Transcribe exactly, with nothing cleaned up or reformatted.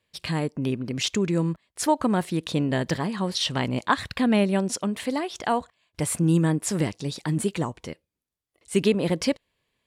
neben dem Studium, zwei Komma vier Kinder, drei Hausschweine, acht Chamäleons und vielleicht auch, dass niemand so wirklich an sie glaubte. Sie geben ihre Tipps